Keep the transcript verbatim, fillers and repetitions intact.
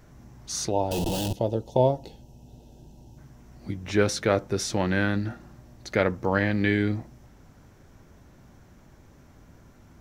slide grandfather clock. We just got this one in. It's got a brand new